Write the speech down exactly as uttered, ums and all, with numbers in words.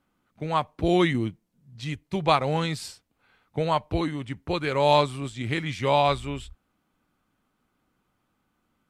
com apoio de tubarões, com apoio de poderosos, de religiosos.